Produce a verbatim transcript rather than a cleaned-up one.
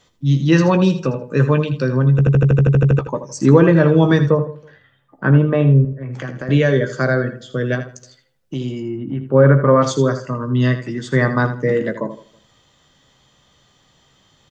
Y, y es bonito, es bonito, es bonito las cosas. Igual en algún momento a mí me en- encantaría viajar a Venezuela y, y poder probar su gastronomía, que yo soy amante de la comida.